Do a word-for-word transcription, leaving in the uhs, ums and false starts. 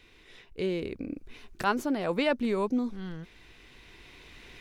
Øh, grænserne er jo ved at blive åbnet. Mm.